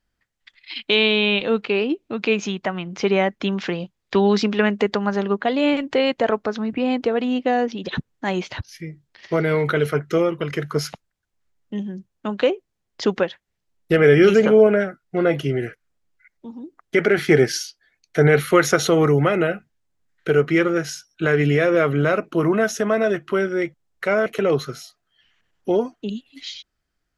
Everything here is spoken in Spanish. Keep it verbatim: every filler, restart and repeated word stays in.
Eh, ok, ok, sí, también sería team free. Tú simplemente tomas algo caliente, te arropas muy bien, te abrigas y ya, ahí está. Sí, pone un calefactor, cualquier cosa. Ujú, ok, súper, Ya mira, yo listo. tengo una, una aquí, mira. Ujú. ¿Qué prefieres? ¿Tener fuerza sobrehumana, pero pierdes la habilidad de hablar por una semana después de cada vez que la usas? ¿O Ish.